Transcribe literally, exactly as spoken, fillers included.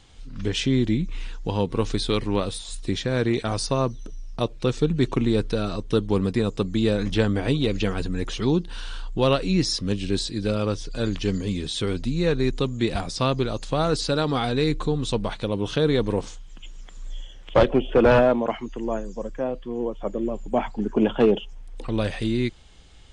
بشيري، وهو بروفيسور واستشاري أعصاب الطفل بكلية الطب والمدينة الطبية الجامعية بجامعة الملك سعود، ورئيس مجلس إدارة الجمعية السعودية لطب أعصاب الأطفال. السلام عليكم، صبحك الله بالخير يا بروف. وعليكم السلام ورحمة الله وبركاته، وأسعد الله صباحكم بكل خير. الله يحييك.